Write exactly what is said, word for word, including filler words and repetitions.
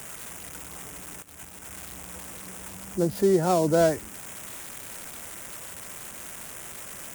Let's see how that